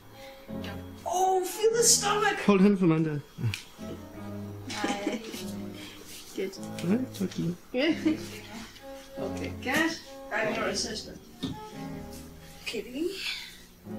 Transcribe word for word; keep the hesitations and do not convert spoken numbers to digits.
Oh, feel the stomach! Hold him from under. Good. Alright, talk to me. Okay, Cat, I'm your assistant. Kitty.